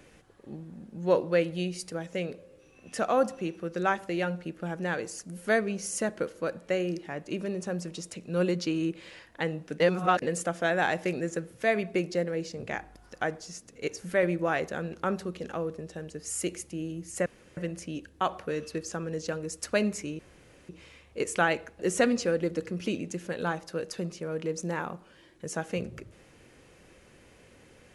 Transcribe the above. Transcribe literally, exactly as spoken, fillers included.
what we're used to. I think to old people, the life the young people have now is very separate from what they had, even in terms of just technology and the environment and stuff like that. I think there's a very big generation gap. I just, it's very wide. I'm I'm talking old in terms of sixty, seventy upwards, with someone as young as twenty. It's like a seventy-year-old lived a completely different life to what a twenty-year-old lives now. And so I think